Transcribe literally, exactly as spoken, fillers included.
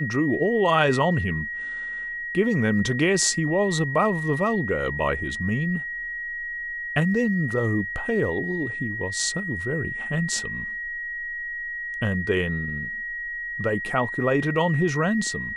drew all eyes on him, giving them to guess he was above the vulgar by his mien. And then, though pale, he was so very handsome. And then they calculated on his ransom.